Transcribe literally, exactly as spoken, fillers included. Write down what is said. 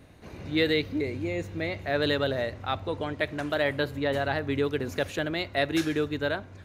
ये देखिए ये इसमें अवेलेबल है। आपको कॉन्टैक्ट नंबर एड्रेस दिया जा रहा है वीडियो के डिस्क्रिप्शन में, एवरी वीडियो की तरह।